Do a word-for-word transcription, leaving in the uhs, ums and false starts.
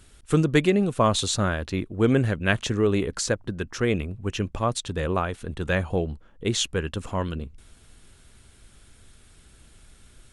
From the beginning of our society, women have naturally accepted the training which imparts to their life and to their home a spirit of harmony.